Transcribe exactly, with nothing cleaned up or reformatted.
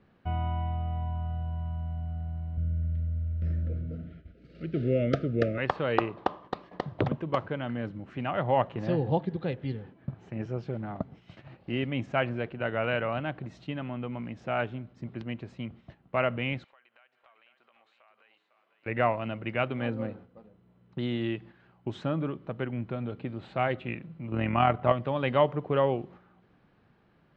Muito bom, muito bom. É isso aí. Muito bacana mesmo. O final é rock, né? Esse é o rock do caipira. Sensacional. E mensagens aqui da galera. A Ana Cristina mandou uma mensagem, simplesmente assim, parabéns, qualidade e talento da moçada aí. Legal, Ana, obrigado mesmo aí. E o Sandro tá perguntando aqui do site do Neymar e tal, então é legal procurar o